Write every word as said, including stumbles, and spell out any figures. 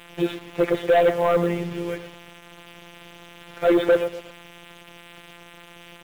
Just take a static harmony into it. How you set it?